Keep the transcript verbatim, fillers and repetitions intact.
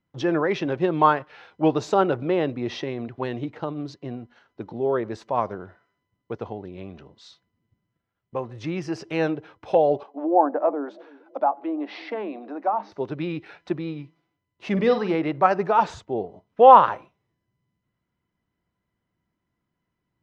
generation of him my, will the Son of Man be ashamed when he comes in the glory of his Father with the holy angels. Both Jesus and Paul warned others about being ashamed of the gospel, to be, to be humiliated by the gospel. Why?